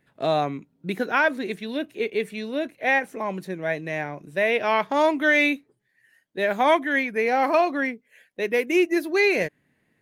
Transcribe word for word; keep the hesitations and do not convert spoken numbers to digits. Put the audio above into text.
Um, because obviously, if you look, if you look at Flomaton right now, they are hungry. They're hungry. They are hungry. They they need this win.